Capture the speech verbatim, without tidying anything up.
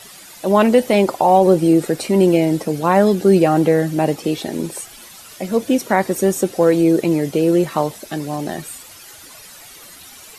I wanted to thank all of you for tuning in to Wild Blue Yonder Meditations. I hope these practices support you in your daily health and wellness.